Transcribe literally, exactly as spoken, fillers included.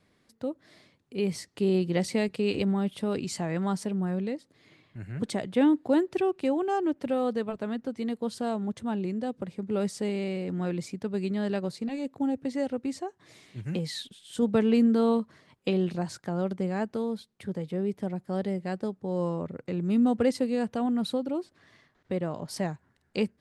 Esto es que gracias a que hemos hecho y sabemos hacer muebles, Ujú. pucha, yo encuentro que uno, nuestro departamento tiene cosas mucho más lindas. Por ejemplo, ese mueblecito pequeño de la cocina que es como una especie de repisa, Ujú. es súper lindo. El rascador de gatos, chuta, yo he visto rascadores de gato por el mismo precio que gastamos nosotros, pero o sea, es